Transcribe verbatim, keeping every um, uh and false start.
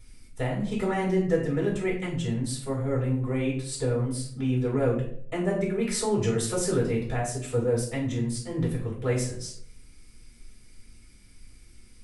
Then he commanded that the military engines for hurling great stones leave the road, and that the Greek soldiers facilitate passage for those engines in difficult places.